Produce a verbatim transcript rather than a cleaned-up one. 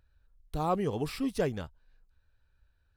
তা আমি অবশ্যই চাই না।